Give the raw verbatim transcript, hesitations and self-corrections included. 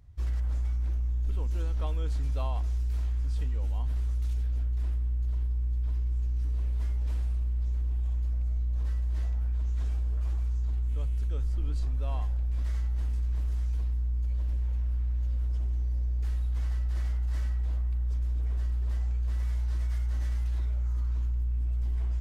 为什么我觉得他刚刚那个新招啊？之前有吗？对吧？这个是不是新招啊？